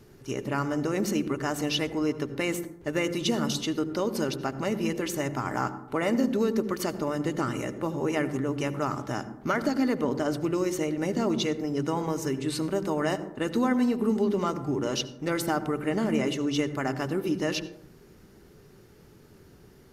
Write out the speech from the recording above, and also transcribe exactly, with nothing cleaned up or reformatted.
Tjetra mendojmë se i përkasin shekullit të pestë dhe të gjashtë që do të thotë se është pak më e vjetër se e para, por ende duhet të përcaktohen detajet, pohoi arkeologja kroate. Marta Kalebota zbuloi se Elmeta u gjet në një dhomës gjysmërrethore rrethuar me një grumbull të madh gurësh, ndërsa për krenaria që u gjet para katër vitesh